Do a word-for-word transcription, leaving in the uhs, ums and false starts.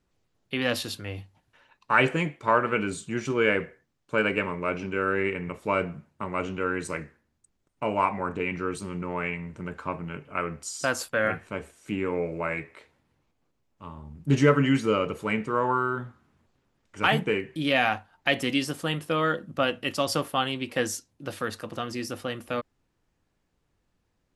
Maybe that's just me. I think part of it is usually I play that game on Legendary, and the Flood on Legendary is like a lot more dangerous and annoying than the Covenant. I would, s- That's I, fair. I feel like. Um, did you ever use the the flamethrower? Because I think I they. yeah, I did use the flamethrower, but it's also funny because the first couple times I used the flamethrower,